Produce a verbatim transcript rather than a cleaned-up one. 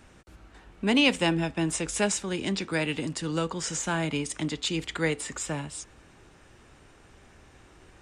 Many of them have been successfully integrated into local societies and achieved great success.